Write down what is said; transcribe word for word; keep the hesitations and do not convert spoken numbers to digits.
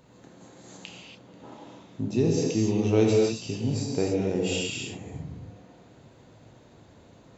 детские ужастики настоящие